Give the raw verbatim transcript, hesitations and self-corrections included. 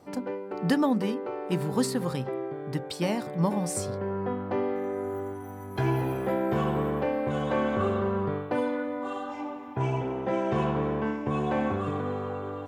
Demandez et vous recevrez, de Pierre Morancy.